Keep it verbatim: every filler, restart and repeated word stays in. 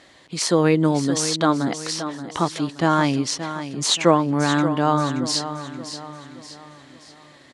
He saw enormous stomachs, puffy thighs, and strong round arms.